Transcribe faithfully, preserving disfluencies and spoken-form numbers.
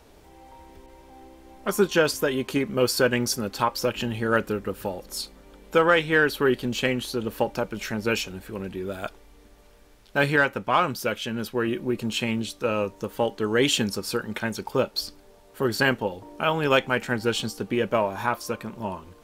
I suggest that you keep most settings in the top section here at their defaults. Though right here is where you can change the default type of transition if you want to do that. Now here at the bottom section is where you, we can change the default durations of certain kinds of clips. For example, I only like my transitions to be about a half second long,